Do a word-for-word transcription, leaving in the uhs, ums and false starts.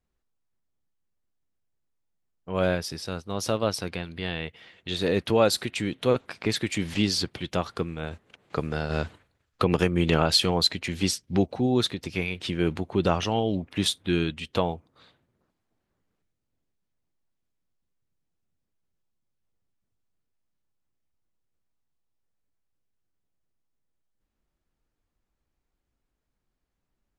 Ouais, c'est ça. Non, ça va, ça gagne bien. Et, je sais- et toi, est-ce que tu, toi, qu'est-ce que tu vises plus tard comme, euh, comme, euh, comme rémunération? Est-ce que tu vises beaucoup? Est-ce que tu es quelqu'un qui veut beaucoup d'argent ou plus de, du temps?